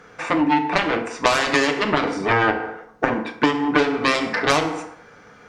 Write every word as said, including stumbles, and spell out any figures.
die Tannenzweige immer so und binden den Kranz